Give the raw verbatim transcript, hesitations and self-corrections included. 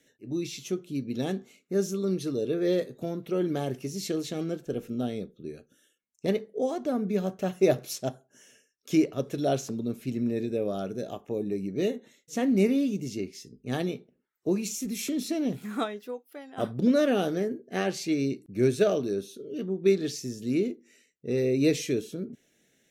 Bu işi çok iyi bilen yazılımcıları ve kontrol merkezi çalışanları tarafından yapılıyor. Yani o adam bir hata yapsa, ki hatırlarsın bunun filmleri de vardı, Apollo gibi, sen nereye gideceksin? Yani o hissi düşünsene. Ay çok fena. Buna rağmen her şeyi göze alıyorsun ve bu belirsizliği e, yaşıyorsun.